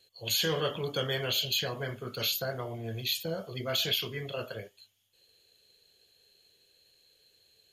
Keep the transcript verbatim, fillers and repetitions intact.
El seu reclutament essencialment protestant o unionista li va ser sovint retret.